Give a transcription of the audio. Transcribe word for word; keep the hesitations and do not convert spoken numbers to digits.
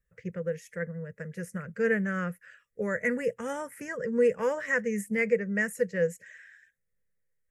people that are struggling with, I'm just not good enough, or, and we all feel, and we all have these negative messages.